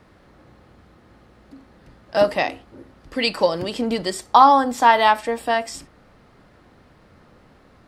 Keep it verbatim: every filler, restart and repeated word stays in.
Okay, pretty cool. And we can do this all inside After Effects.